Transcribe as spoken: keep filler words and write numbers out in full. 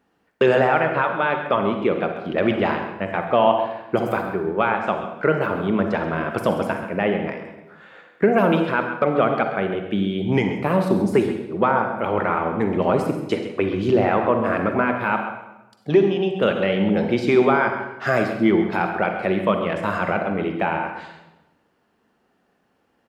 เตือนแล้วนะครับว่าตอนนี้เกี่ยวกับผีและวิญญาณนะครับก็ลองฟังดูว่าสองเรื่องราวนี้มันจะมาผสมผสานกันได้ยังไงเรื่องราวนี้ครับต้องย้อนกลับไปในปีหนึ่งเก้าศูนย์สี่หรือว่าราวๆหนึ่งร้อยสิบเจ็ดปีที่แล้วก็นานมากๆครับเรื่องนี้นี่เกิดในเมืองที่ชื่อว่าไฮส์วิลล์ครับรัฐแคลิฟอร์เนียสหรัฐอเมริกา